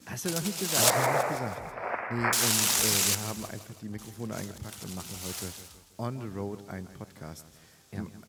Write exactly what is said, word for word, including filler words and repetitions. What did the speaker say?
Hast du noch nicht gesagt, hast du nicht gesagt. Nee, und äh, wir haben einfach die Mikrofone eingepackt und machen heute on the road einen Podcast. Ja. Im